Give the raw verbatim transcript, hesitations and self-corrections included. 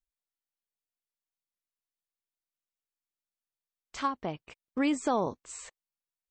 Topic: Results.